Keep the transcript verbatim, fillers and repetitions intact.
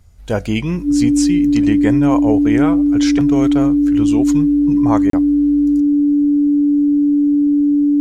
Dagegen sieht sie die Legende Aurea als Sterndeuter, Philosophen und Magier.